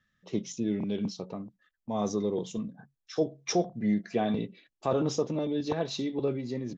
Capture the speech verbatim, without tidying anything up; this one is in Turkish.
tekstil ürünlerini satan mağazalar olsun. Çok çok büyük, yani paranı satın alabileceği her şeyi bulabileceğiniz